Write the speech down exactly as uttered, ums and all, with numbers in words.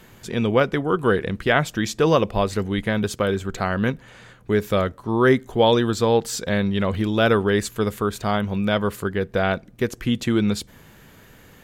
In the wet, they were great, and Piastri still had a positive weekend despite his retirement with uh, great quality results, and you know he led a race for the first time. He'll never forget that. Gets P two in the